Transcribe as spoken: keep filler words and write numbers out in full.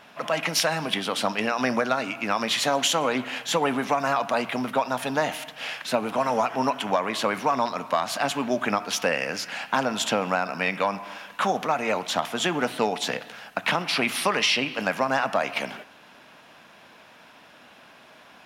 bacon sandwiches or something, you know what I mean, we're late, you know what I mean. She said, oh, sorry, sorry, we've run out of bacon, we've got nothing left. So we've gone, all right, well, not to worry. So we've run onto the bus. As we're walking up the stairs, Alan's turned round at me and gone, cool, bloody hell, Tuffers, who would have thought it? A country full of sheep and they've run out of bacon.